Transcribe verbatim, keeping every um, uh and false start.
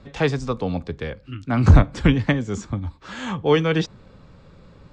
大切だと思ってて、うん、なんかとりあえずそのお祈り